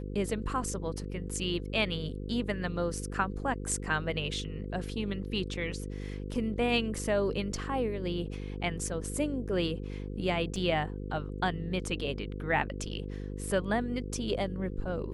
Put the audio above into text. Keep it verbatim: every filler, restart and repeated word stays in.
it is impossible to conceive any, even the most complex combination of human features conveying so entirely and so singly the idea of unmitigated gravity, solemnity, and repose.